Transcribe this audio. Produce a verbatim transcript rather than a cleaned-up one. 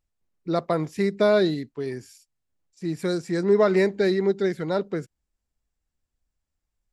la pancita y pues si, si es muy valiente y muy tradicional, pues